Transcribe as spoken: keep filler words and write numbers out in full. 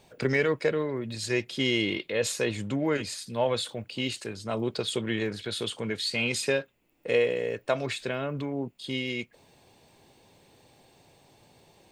Primeiro, eu quero dizer que essas duas novas conquistas na luta sobre os direitos das pessoas com deficiência está mostrando que